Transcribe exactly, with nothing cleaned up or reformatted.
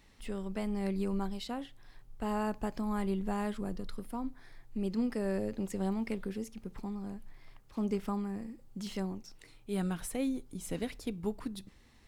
urbaine liée au maraîchage, pas, pas tant à l'élevage ou à d'autres formes, mais donc, euh, donc c'est vraiment quelque chose qui peut prendre, euh, prendre des formes euh, différentes. Et à Marseille, il s'avère qu'il y a beaucoup de